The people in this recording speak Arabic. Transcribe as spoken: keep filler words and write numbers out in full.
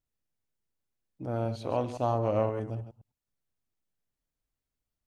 ده سؤال صعب أوي ده.